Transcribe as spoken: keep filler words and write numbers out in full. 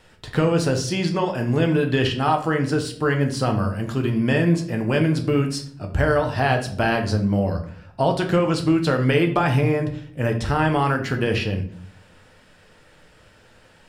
Tecovas has seasonal and limited edition offerings this spring and summer, including men's and women's boots, apparel, hats, bags, and more. All Tecovas boots are made by hand in a time-honored tradition.